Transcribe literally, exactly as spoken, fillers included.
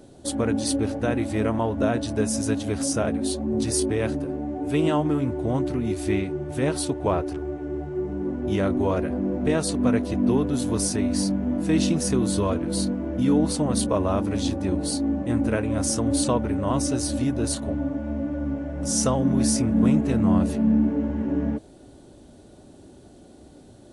para despertar e ver a maldade desses adversários. Desperta, vem ao meu encontro e vê. Verso quatro. E agora, peço para que todos vocês fechem seus olhos e ouçam as palavras de Deus entrar em ação sobre nossas vidas com Salmos cinquenta e nove.